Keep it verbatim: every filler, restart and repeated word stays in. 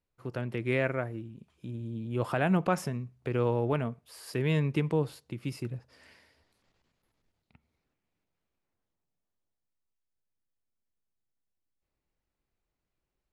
justamente guerras y, y- y ojalá no pasen, pero bueno, se vienen tiempos difíciles.